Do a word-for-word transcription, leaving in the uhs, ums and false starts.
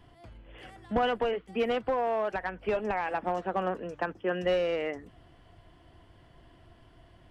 Bueno, pues viene por la canción, la, la famosa con, canción de...